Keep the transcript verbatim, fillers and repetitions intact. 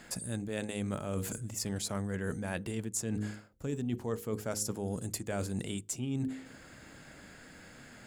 and band name of the singer-songwriter Matt Davidson, played the Newport Folk Festival in two thousand eighteen.